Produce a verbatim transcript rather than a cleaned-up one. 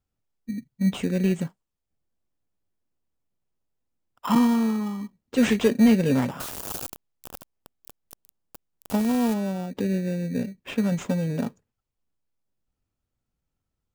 你举个例子。哦，就是这那个里面的。哦，对对对对对，是很出名的。